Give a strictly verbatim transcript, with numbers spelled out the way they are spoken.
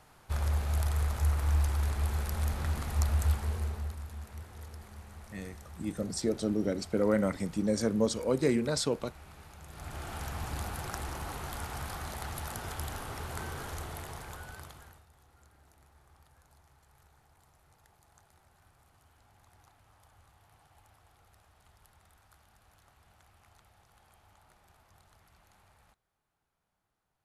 Eh, y conocí otros lugares, pero bueno, Argentina es hermoso. Oye, hay una sopa.